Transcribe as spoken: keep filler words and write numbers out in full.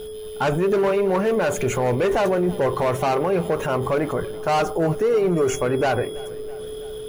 از دید ما این مهم است که شما بتوانید با کارفرمای خود همکاری کنید تا از عهده این دشواری برآیید.